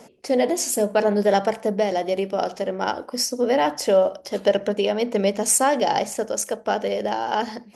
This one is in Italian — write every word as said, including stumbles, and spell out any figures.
Cioè, noi adesso stiamo parlando della parte bella di Harry Potter, ma questo poveraccio, cioè, per praticamente metà saga è stato a scappate da,